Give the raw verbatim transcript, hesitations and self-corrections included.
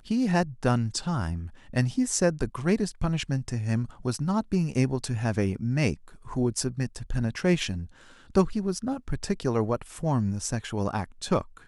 He had done time, and he said the greatest punishment to him was not being able to have a make who would submit to penetration, though he was not particular what form the sexual act took.